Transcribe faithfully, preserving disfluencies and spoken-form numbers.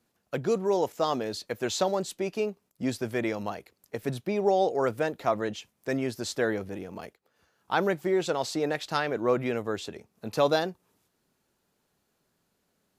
A good rule of thumb is, if there's someone speaking, use the video mic. If it's B-roll or event coverage, then use the stereo video mic. I'm Rick Viers, and I'll see you next time at Rode University. Until then,